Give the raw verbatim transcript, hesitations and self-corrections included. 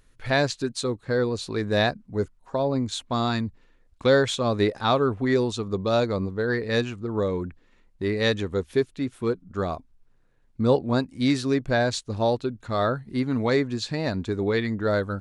passed it so carelessly that, with crawling spine, Claire saw the outer wheels of the bug on the very edge of the road, the edge of a fifty-foot drop. Milt went easily past the halted car, even waved his hand to the waiting driver.